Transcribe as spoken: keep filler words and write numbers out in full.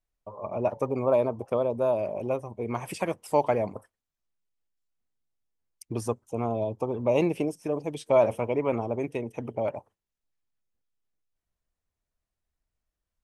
آه، لا طاجن ورق عنب بالكوارع ده لا تف- ما فيش حاجه تتفوق عليه عامه. بالظبط. انا طاجن، مع ان في ناس كتير ما بتحبش كوارع، فغالبا على بنتي يعني بتحب كوارع.